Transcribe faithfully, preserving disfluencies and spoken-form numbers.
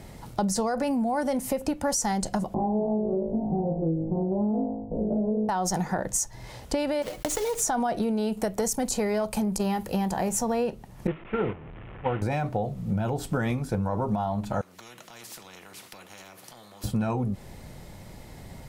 absorbing more than fifty percent of all one thousand hertz. David, isn't it somewhat unique that this material can damp and isolate? It's true. For example, metal springs and rubber mounts are good isolators but have almost no